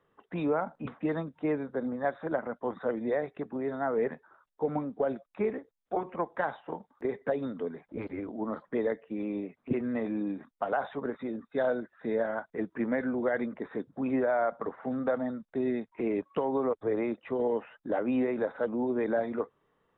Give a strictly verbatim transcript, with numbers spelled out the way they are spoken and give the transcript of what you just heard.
activa y tienen que determinarse las responsabilidades que pudieran haber, como en cualquier otro caso de esta índole. Eh, uno espera que en el Palacio Presidencial sea el primer lugar en que se cuida profundamente eh, todos los derechos, la vida y la salud de las y los